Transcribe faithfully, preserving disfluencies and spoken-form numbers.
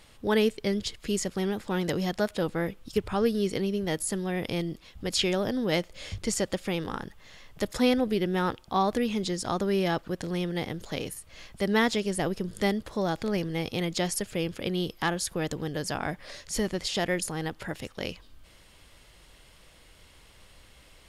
one eighth inch piece of laminate flooring that we had left over. You could probably use anything that's similar in material and width to set the frame on. The plan will be to mount all three hinges all the way up with the laminate in place. The magic is that we can then pull out the laminate and adjust the frame for any out of square the windows are so that the shutters line up perfectly.